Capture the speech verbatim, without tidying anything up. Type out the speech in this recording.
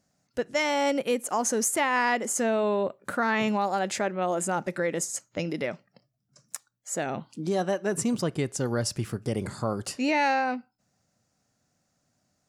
But then it's also sad, so crying while on a treadmill is not the greatest thing to do. So yeah, that, that seems like it's a recipe for getting hurt. Yeah.